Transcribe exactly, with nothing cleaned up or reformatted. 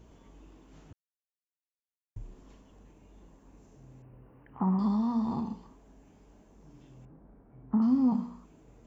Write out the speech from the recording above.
哦。哦。